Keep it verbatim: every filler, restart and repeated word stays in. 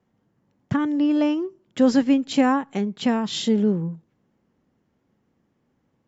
Tan Lee Leng Josephine Chia and Chia Shi Lu